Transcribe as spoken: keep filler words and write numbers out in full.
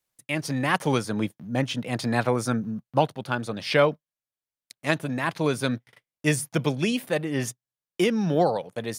antinatalism. We've mentioned antinatalism multiple times on the show. Antinatalism is the belief that it is immoral, that is